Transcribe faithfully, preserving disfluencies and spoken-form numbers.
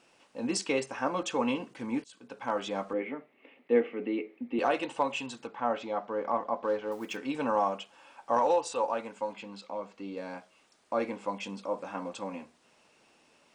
In this case, the Hamiltonian commutes with the parity operator. Therefore, the, the eigenfunctions of the parity opera operator, which are even or odd, are also eigenfunctions of the uh, eigenfunctions of the Hamiltonian.